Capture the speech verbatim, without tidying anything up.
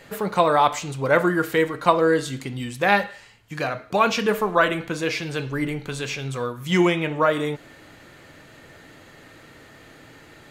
Different color options, whatever your favorite color is, you can use that. You got a bunch of different writing positions and reading positions, or viewing and writing.